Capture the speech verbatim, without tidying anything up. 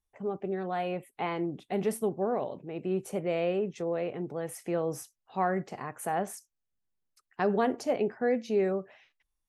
come up in your life and, and just the world. Maybe today, joy and bliss feels hard to access. I want to encourage you